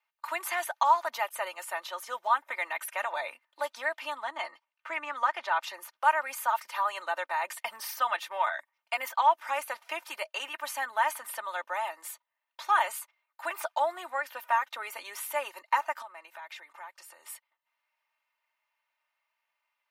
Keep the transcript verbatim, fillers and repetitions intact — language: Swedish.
Quince has all the jet-setting essentials you'll want for your next getaway, like European linen, premium luggage options, buttery soft Italian leather bags, and so mumuch more. And is all priced at fifty to eighty percent less than similar brands. Plus, Quince only works with factories that use safe and ethical manufacturing practices.